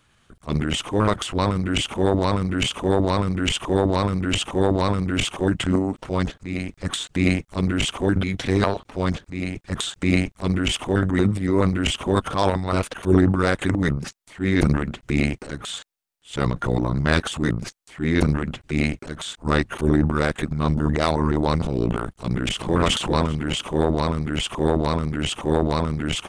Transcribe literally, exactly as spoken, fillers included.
underscore x one underscore one underscore one underscore one underscore one underscore two point b x b underscore detail point b x b underscore grid view underscore column left curly bracket width three hundred b x semicolon max width three hundred b x right curly bracket number gallery one holder underscore x one underscore one underscore one underscore one underscore